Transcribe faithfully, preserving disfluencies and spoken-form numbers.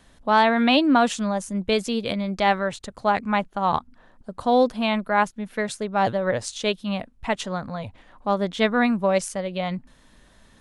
While I remained motionless and busied in endeavors to collect my thought, the cold hand grasped me fiercely by the wrist, shaking it petulantly, while the gibbering voice said again,